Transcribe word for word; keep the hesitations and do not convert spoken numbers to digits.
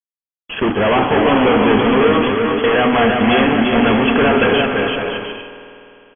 Su trabajo con los desnudos era más bien una búsqueda personal.